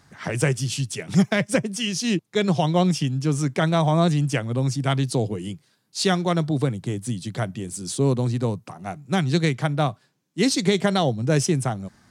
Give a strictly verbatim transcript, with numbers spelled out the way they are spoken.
还在继续讲，还在继续跟黄光芹，就是刚刚黄光芹讲的东西，他去做回应。相关的部分你可以自己去看电视，所有东西都有档案，那你就可以看到，也许可以看到我们在现场